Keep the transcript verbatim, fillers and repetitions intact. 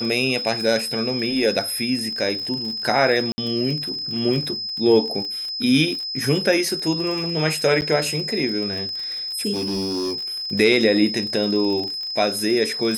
também a parte da astronomia, da física e tudo, cara, é muito, muito louco. E junta isso tudo num- numa história que eu acho incrível, né? Tipo, Sim. do, dele ali tentando fazer as coisas